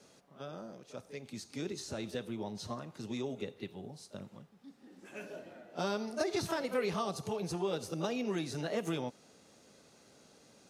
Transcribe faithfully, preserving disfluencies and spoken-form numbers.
uh, which I think is good. It saves everyone time, because we all get divorced, don't we? Um, they just found it very hard to put into words the main reason that everyone...